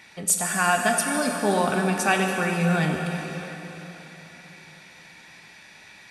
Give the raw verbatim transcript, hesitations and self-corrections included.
It's to have, that's really cool, and I'm excited for you. And